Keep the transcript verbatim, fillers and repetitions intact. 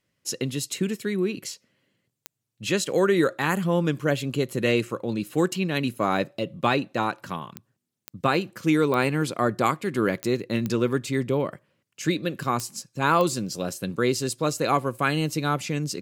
in just two to three weeks. Just order your at-home impression kit today for only fourteen ninety-five at Byte dot com. Byte clear liners are doctor-directed and delivered to your door. Treatment costs thousands less than braces, plus they offer financing options,